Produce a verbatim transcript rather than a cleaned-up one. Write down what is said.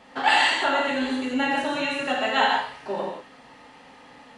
食べてるんですけど、なんかそういう姿がこう